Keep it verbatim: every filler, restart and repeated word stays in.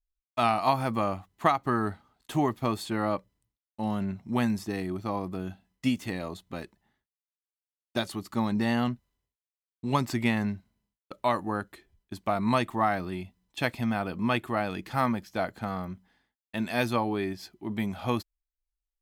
uh, I'll have a proper tour poster up on Wednesday with all the details, but that's what's going down. Once again, the artwork is by Mike Riley. Check him out at mike riley comics dot com. And as always, we're being hosted